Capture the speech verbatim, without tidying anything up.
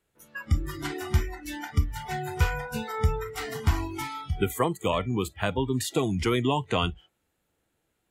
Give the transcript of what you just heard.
The front garden was pebbled and stoned during lockdown,